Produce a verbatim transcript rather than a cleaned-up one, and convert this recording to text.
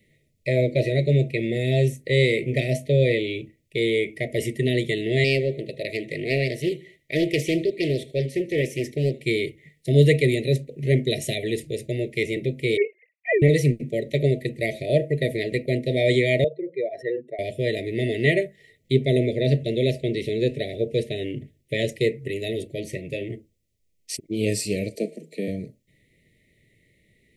eh, ocasiona como que más eh, gasto el que capaciten a alguien nuevo, contratar a gente nueva y así. Aunque siento que en los call centers sí es como que somos de que bien res- reemplazables, pues como que siento que no les importa como que el trabajador, porque al final de cuentas va a llegar otro que va a hacer el trabajo de la misma manera y para lo mejor aceptando las condiciones de trabajo pues tan feas que brindan los call centers, ¿no? Sí, es cierto, porque